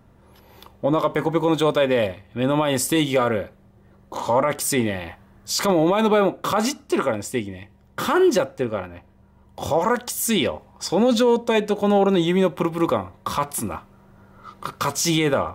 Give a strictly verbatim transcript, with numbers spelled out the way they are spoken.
お腹ペコペコの状態で目の前にステーキがある。これはきついね。しかもお前の場合もかじってるからね、ステーキね。噛んじゃってるからね。これはきついよ。その状態とこの俺の指のプルプル感、勝つな。勝ちゲーだわ。